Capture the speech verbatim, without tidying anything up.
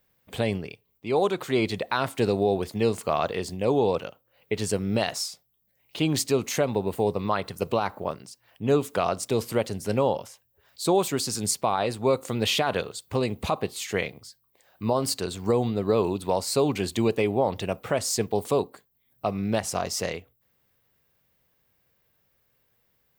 Plainly, the order created after the war with Nilfgaard is no order. It is a mess. Kings still tremble before the might of the Black Ones. Nilfgaard still threatens the north. Sorceresses and spies work from the shadows, pulling puppet strings. Monsters roam the roads while soldiers do what they want and oppress simple folk. A mess, I say.